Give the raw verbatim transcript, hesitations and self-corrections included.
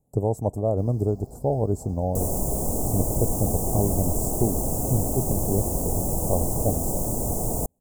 Det var som att värmen dröjde kvar i scenariot som ett tecken på att all hennes skog inte tänkte efter allt konstigt.